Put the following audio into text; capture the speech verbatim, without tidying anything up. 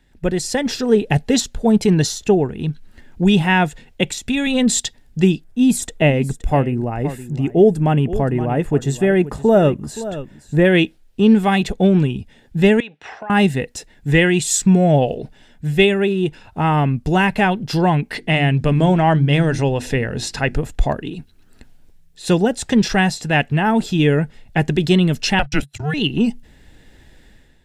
But essentially, at this point in the story, we have experienced the East Egg party life, the old money party life, which is very closed, very invite-only, very private, very small, very um, blackout drunk and bemoan our marital affairs type of party. So let's contrast that now here at the beginning of chapter three,